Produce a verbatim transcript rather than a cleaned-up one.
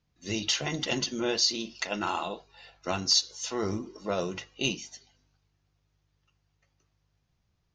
The Trent and Mersey Canal runs through Road Heath.